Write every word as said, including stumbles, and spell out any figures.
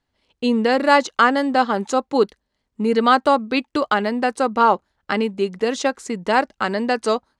इंदरराज आनंद हांचो पूत, निर्मातो बिट्टू आनंदाचो भाव आनी दिग्दर्शक सिद्धार्थ आनंदाचो